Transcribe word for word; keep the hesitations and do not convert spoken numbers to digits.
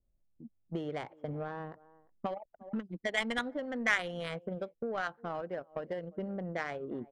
ดีแหละฉันว่า เพราะว่ามันจะได้ไม่ต้องขึ้นบันไดไง ฉันก็กลัวเขา เดี๋ยวเขาเดินขึ้นบันไดอีก